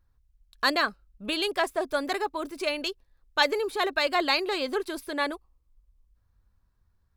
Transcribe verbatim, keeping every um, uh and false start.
అన్నా, బిల్లింగ్ కాస్త తొందరగా పూర్తి చేయండి! పది నిమిషాలు పైగా లైన్లో ఎదురుచూస్తున్నాను.